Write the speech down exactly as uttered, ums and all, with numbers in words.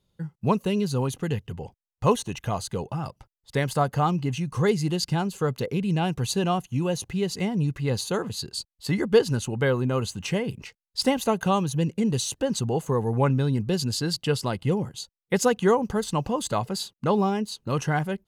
one thing is always predictable. Postage costs go up. Stamps dot com gives you crazy discounts for up to eighty-nine percent off U S P S and U P S services, so your business will barely notice the change. Stamps dot com has been indispensable for over one million businesses just like yours. It's like your own personal post office. No lines, no traffic,